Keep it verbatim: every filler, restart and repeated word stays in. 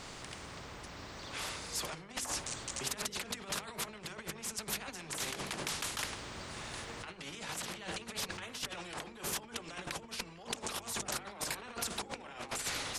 So ein Mist. Ich dachte, ich könnte die Übertragung von dem Derby wenigstens im Fernsehen sehen. Andi, hast du wieder an irgendwelchen Einstellungen rumgefummelt, um deine komischen Motocross-Übertragung aus Kanada zu gucken, oder was?